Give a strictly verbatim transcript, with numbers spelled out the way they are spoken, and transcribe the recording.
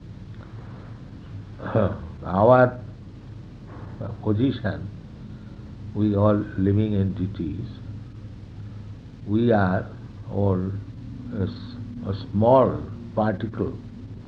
our position, we all living entities, we are all a, a small particle